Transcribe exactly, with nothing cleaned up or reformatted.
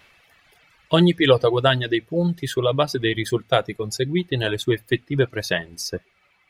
Ogni pilota guadagna dei punti sulla base dei risultati conseguiti nelle sue effettive presenze.